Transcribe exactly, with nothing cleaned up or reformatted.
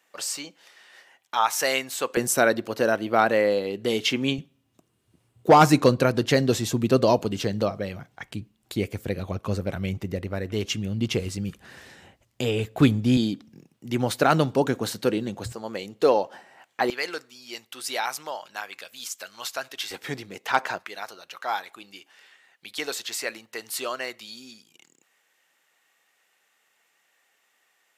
ha senso pensare di poter arrivare decimi, quasi contraddicendosi subito dopo, dicendo vabbè, ma a chi, chi è che frega qualcosa veramente di arrivare decimi, undicesimi, e quindi dimostrando un po' che questo Torino in questo momento a livello di entusiasmo naviga vista, nonostante ci sia più di metà campionato da giocare, quindi mi chiedo se ci sia l'intenzione di